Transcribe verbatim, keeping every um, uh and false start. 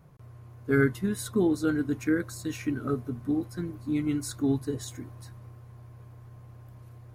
There are two schools under the jurisdiction of the Boulton Union School District.